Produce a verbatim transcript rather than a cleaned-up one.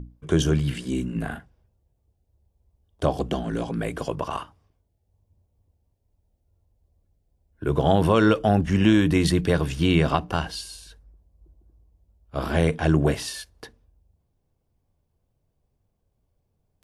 oliviers nains, tordant leurs maigres bras. Le grand vol anguleux des éperviers rapaces, raie à l'ouest,